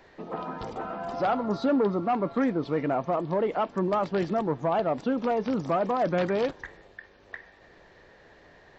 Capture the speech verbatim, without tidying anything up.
Sound of the Cymbals at number three this week in our Top forty, up from last week's number five, up two places. Bye bye, baby.